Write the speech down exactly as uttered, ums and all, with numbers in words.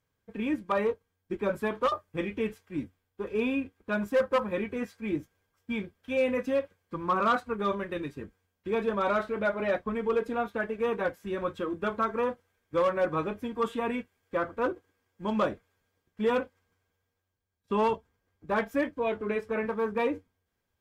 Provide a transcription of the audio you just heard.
trees by the concept of heritage trees. তো এই concept of heritage trees scheme কে এনেছে? তো মহারাষ্ট্র গভর্নমেন্ট এনেছে। ঠিক আছে, মহারাষ্ট্রের ব্যাপারে এখনই বলেছিলাম স্ট্যাটিকে, দ্যাট সিএম হচ্ছে Uddhav Thackeray, governor Bhagat Singh Koshyari, capital Mumbai. Clear? So that's it for today's current affairs guys.